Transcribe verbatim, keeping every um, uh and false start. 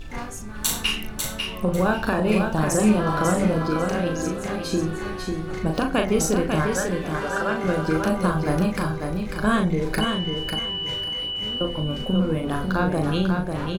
obwakale Tanzania bakabani bajeta ki bataka desireta bakabani bajeta Tanganyika kandi kandi omukumu lwenda nkaaga ni